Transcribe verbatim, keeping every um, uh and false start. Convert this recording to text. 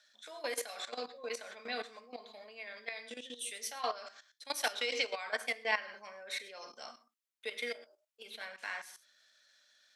周围小时候，周围小时候没有什么跟我同龄人，但是就是学校的，从小学一起玩到现在的朋友是有的。对，这种计算发现。